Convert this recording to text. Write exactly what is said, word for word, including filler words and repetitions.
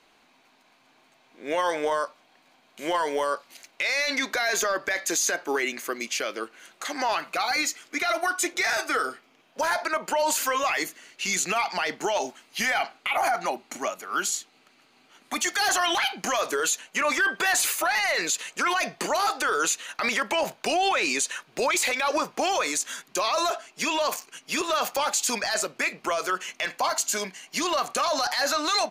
Warm work. Warm work. And you guys are back to separating from each other. Come on, guys. We gotta work together. What happened to bros for life? He's not my bro. Yeah, I don't have no brothers. But you guys are like brothers. You know, you're best friends. You're like brothers. I mean, you're both boys. Boys hang out with boys. Dala, you love you love Foxtoon as a big brother, and Foxtoon, you love Dala as a little